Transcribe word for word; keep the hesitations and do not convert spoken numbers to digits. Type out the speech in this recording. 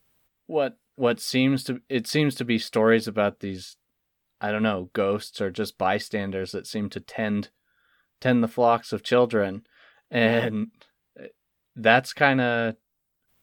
what what seems to it seems to be stories about these, I don't know, ghosts or just bystanders that seem to tend tend the flocks of children, and that's kind of